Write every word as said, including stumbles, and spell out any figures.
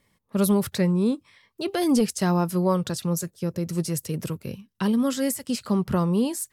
rozmówczyni nie będzie chciała wyłączać muzyki o tej dwudziestej drugiej, ale może jest jakiś kompromis,